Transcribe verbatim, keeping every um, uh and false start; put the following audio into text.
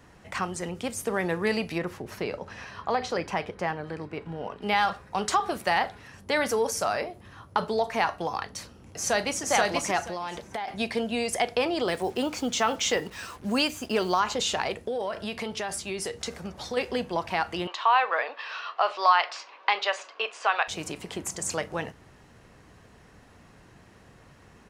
It comes in and gives the room a really beautiful feel. I'll actually take it down a little bit more. Now, on top of that, there is also a block-out blind. So this is our so block-out blind that you can use at any level in conjunction with your lighter shade, or you can just use it to completely block out the entire room of light, and just, it's so much easier for kids to sleep when